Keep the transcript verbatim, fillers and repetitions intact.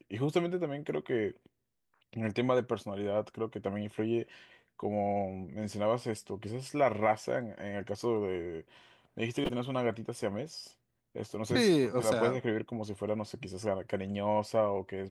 Y justamente también creo que en el tema de personalidad, creo que también influye, como mencionabas esto, quizás la raza, en, en el caso de... Me dijiste que tienes una gatita siamés. Esto, no sé si Sí, o me la puedes sea, describir como si fuera, no sé, quizás ca- cariñosa o que es